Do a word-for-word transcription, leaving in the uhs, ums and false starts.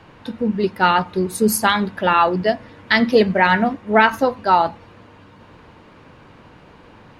pubblicato su SoundCloud anche il brano "Wrath of God".